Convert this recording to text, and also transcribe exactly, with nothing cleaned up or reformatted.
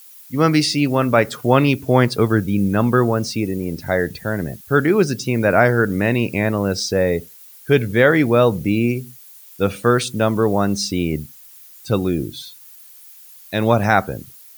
U M B C won by twenty points over the number one seed in the entire tournament. Purdue is a team that I heard many analysts say could very well be the first number one seed to lose. And what happened?